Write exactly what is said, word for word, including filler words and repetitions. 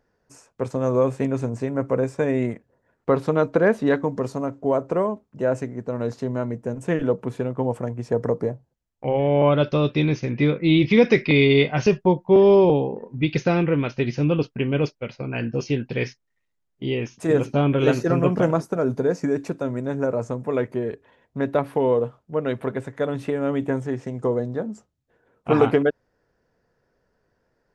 Persona dos Innocent Sin, me parece, y Persona tres, y ya con Persona cuatro ya se quitaron el Shin Megami Tensei y lo pusieron como franquicia propia. Ahora todo tiene sentido. Y fíjate que hace poco vi que estaban remasterizando los primeros Persona, el dos y el tres, y Sí, este, lo es- estaban le hicieron relanzando un para... remaster al tres y de hecho también es la razón por la que Metaphor, bueno, y porque sacaron Shin Megami Tensei cinco Vengeance, por lo que Ajá.